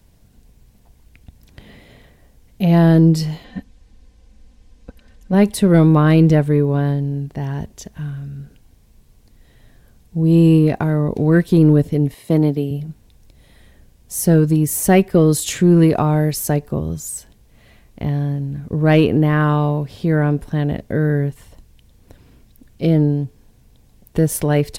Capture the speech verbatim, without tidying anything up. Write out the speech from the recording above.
And I'd like to remind everyone that um, we are working with infinity. So these cycles truly are cycles. And right now, here on planet Earth, in this lifetime,